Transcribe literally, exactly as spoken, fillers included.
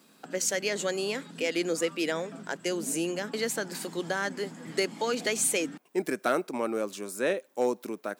A peixaria Joaninha, que é ali no Zé Pirão, até o Zinga, vejo essa dificuldade depois das sete. Entretanto, Manuel José, outro taxista,